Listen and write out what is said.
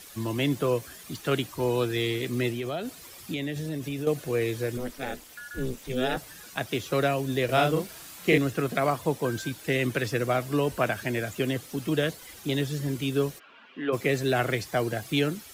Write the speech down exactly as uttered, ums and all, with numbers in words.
momento histórico de medieval, y en ese sentido pues nuestra ciudad atesora un legado que nuestro trabajo consiste en preservarlo para generaciones futuras, y en ese sentido lo que es la restauración